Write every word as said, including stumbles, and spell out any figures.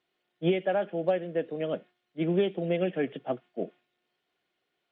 이에 따라 조 바이든 대통령은 미국의 동맹을 결집하고